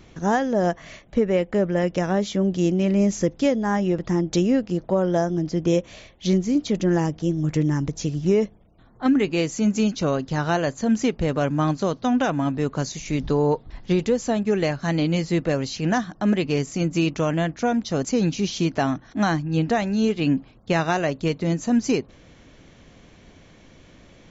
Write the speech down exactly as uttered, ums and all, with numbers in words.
了配备个了加兄弟年龄十几那有谈只有给过了我觉得人生确诊了给我就难不几个月아메리게 신진초 갸갈 참시 페버 망조 동다 망베 가수슈도 리드 산귤레 하네네 즈베르시나 아메리게 신지 도널드 트럼프 초 친주시당 nga ninda niring 갸갈 게된 참시